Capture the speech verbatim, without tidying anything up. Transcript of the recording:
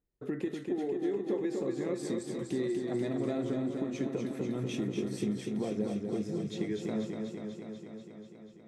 Porque, tipo, eu talvez sozinho eu assisto, porque a minha namorada já não curtiu tanto filme antigo, assim, tipo, baseado em coisas antigas, sabe?